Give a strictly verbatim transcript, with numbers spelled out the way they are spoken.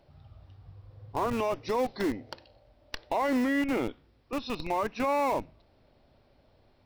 I'm not joking. I mean it. This is my job.